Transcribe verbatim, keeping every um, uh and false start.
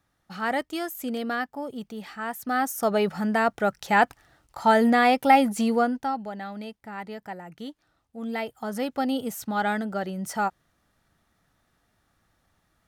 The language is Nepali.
भारतीय सिनेमाको इतिहासमा सबैभन्दा प्रख्यात खलनायकलाई जीवन्त बनाउने कार्यका लागि उनलाई अझै पनि स्मरण गरिन्छ।